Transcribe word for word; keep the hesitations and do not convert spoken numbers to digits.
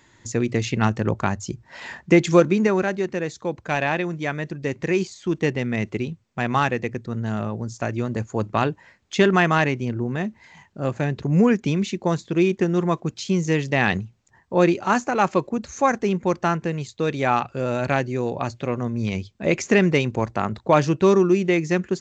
se uite și în alte locații. Deci vorbim de un radiotelescop care are un diametru de trei sute de metri, mai mare decât un, un stadion de fotbal, cel mai mare din lume, pentru mult timp și construit în urmă cu cincizeci de ani. Ori asta l-a făcut foarte important în istoria radioastronomiei, extrem de important. Cu ajutorul lui, de exemplu,